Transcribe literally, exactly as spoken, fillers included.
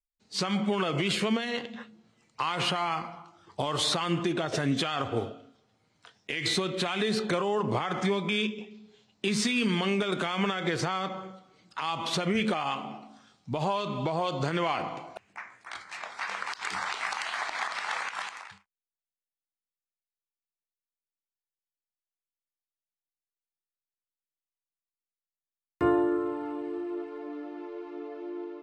संपूर्ण विश्व में आशा और शांति का संचार हो। एक सौ चालीस करोड़ भारतीयों की इसी मंगल कामना के साथ आप सभी का बहुत बहुत धन्यवाद।